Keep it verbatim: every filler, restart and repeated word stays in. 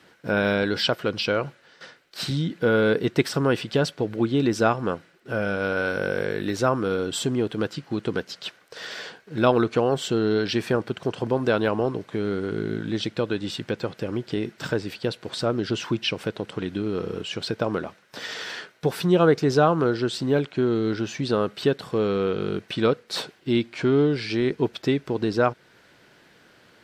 euh, le Chaff Launcher, qui euh, est extrêmement efficace pour brouiller les armes, euh, les armes semi-automatiques ou automatiques. Là, en l'occurrence, euh, j'ai fait un peu de contrebande dernièrement, donc euh, l'éjecteur de dissipateur thermique est très efficace pour ça, mais je switch en fait entre les deux euh, sur cette arme-là. Pour finir avec les armes, je signale que je suis un piètre euh, pilote et que j'ai opté pour des armes